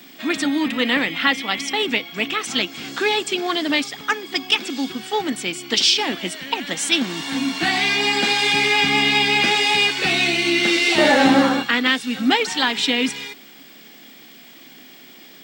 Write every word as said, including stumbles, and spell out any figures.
Brit Award winner and Housewives' favourite, Rick Astley, creating one of the most unforgettable performances the show has ever seen. Baby, yeah. And as with most live shows,